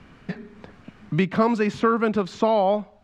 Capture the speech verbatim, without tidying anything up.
becomes a servant of Saul